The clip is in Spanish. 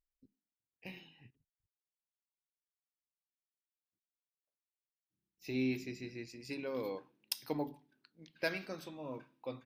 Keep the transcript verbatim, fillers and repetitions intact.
Sí, sí, sí, sí, sí, sí lo... Como también consumo con-